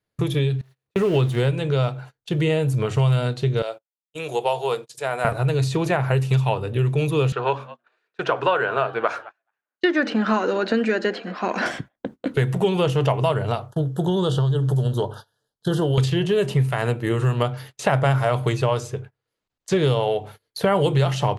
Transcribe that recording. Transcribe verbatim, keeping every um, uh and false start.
出去，就是我觉得那个这边怎么说呢？这个英国包括加拿大，它那个休假还是挺好的，就是工作的时候就找不到人了，对吧？这就挺好的，我真觉得这挺好。对，不工作的时候找不到人了，不不工作的时候就是不工作，就是我其实真的挺烦的。比如说什么下班还要回消息，这个虽然我比较少